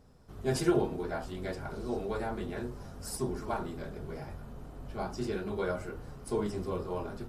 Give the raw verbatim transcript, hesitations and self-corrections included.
那其实我们国家是应该查的，因为我们国家每年四五十万例的这胃癌的，是吧？这些人如果要是做胃镜做的多了，就